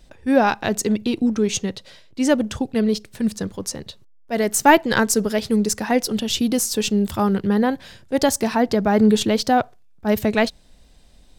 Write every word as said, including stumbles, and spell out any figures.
höher als im E U-Durchschnitt. Dieser betrug nämlich fünfzehn Prozent. Bei der zweiten Art zur Berechnung des Gehaltsunterschiedes zwischen Frauen und Männern wird das Gehalt der beiden Geschlechter bei Vergleich